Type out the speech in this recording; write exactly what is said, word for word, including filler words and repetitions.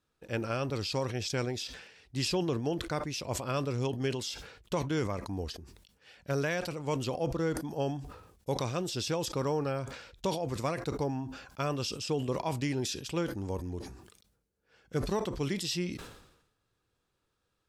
en andere zorginstellings die zonder mondkapjes of andere hulpmiddels toch deurwerken moesten. En later worden ze oproepen om, ook al hadden ze zelfs corona, toch op het werk te komen, anders zonder afdelings gesloten worden moeten. Een protte politici